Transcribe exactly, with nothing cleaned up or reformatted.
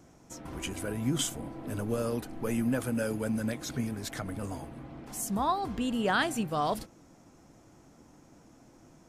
which is very useful in a world where you never know when the next meal is coming along. Small beady eyes evolved